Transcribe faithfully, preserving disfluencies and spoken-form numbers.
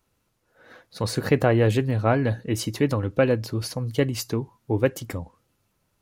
Son secrétariat général est situé dans le Palazzo San Callisto, au Vatican.